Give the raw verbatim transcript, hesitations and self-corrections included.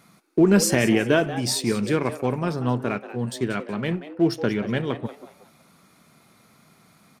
Una sèrie d'addicions i reformes han alterat considerablement posteriorment la construcció.